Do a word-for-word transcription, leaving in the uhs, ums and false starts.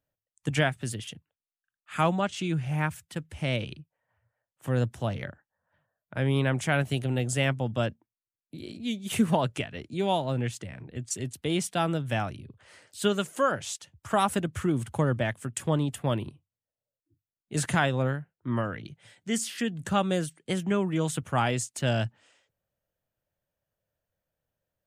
the draft position. How much you have to pay for the player. I mean, I'm trying to think of an example, but y- you all get it. You all understand. It's it's based on the value. So the first profit-approved quarterback for twenty twenty is Kyler Murray. This should come as, as no real surprise to